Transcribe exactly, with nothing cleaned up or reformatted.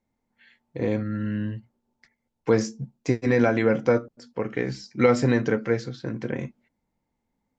em, pues tiene la libertad porque es- lo hacen entre presos, entre,